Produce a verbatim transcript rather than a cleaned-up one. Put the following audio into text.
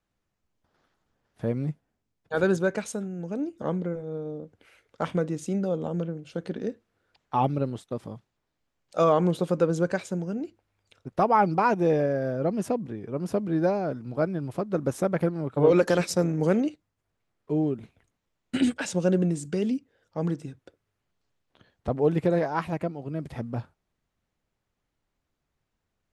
فاهمني؟ يعني ده بالنسبه لك احسن مغني عمرو آه، احمد ياسين ده ولا عمرو مش فاكر ايه؟ عمرو مصطفى. اه عمرو مصطفى ده بالنسبه لك احسن مغني؟ طبعا بعد رامي صبري. رامي صبري ده المغني المفضل، بس انا بكلمك ما طب اقول لك انا بقولكش. احسن مغني. قول. احسن مغني بالنسبه لي عمرو دياب. طب قول لي كده احلى كام اغنيه بتحبها.